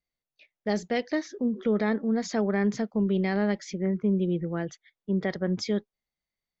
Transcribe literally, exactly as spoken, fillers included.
Les beques inclouran una assegurança combinada d'accidents individuals, intervenció